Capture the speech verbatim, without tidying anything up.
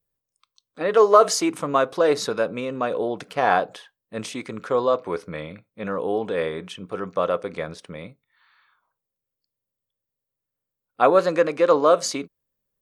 I need a love seat for my place so that me and my old cat, and she can curl up with me in her old age and put her butt up against me. I wasn't going to get a love seat